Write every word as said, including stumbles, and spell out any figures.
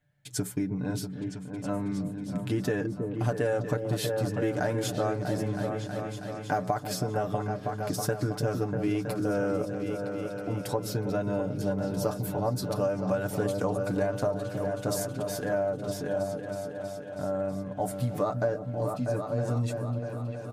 zufrieden ist, ähm, geht er, hat er praktisch diesen Weg eingeschlagen, diesen erwachseneren, gesettelteren Weg, äh, um trotzdem seine, seine Sachen voranzutreiben, weil er vielleicht auch gelernt hat, dass, dass er, dass er ähm, auf die, äh, auf diese Weise nicht